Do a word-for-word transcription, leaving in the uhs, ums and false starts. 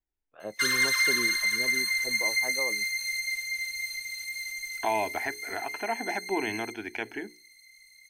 آه، في ممثل اجنبي بتحبه او حاجه ولا؟ اه، بحب اكتر واحد بحبه ليوناردو دي كابريو.